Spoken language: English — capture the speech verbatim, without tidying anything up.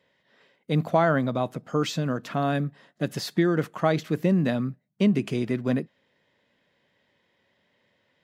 inquiring about the person or time that the Spirit of Christ within them indicated when it